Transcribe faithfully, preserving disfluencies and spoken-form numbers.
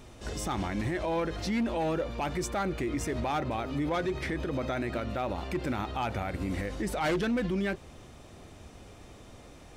सामान्य है और चीन और पाकिस्तान के इसे बार बार विवादित क्षेत्र बताने का दावा कितना आधारहीन है। इस आयोजन में दुनिया